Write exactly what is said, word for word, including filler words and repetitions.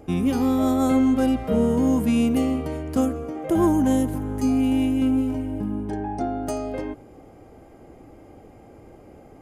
യാമ്പൽ പൂവിനെ തൊട്ടുണർത്തി